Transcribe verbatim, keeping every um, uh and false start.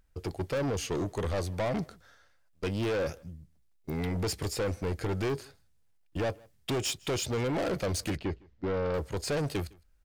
таку тему, що Укргазбанк дає безпроцентний кредит. Я точ, точно не маю там скільки е, процентів,